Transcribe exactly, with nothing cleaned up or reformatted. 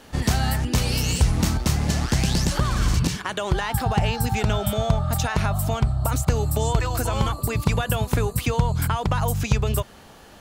I don't like how I ain't with you no more. I try to have fun, but I'm still bored. Cause I'm not with you, I don't feel pure. I'll battle for you and go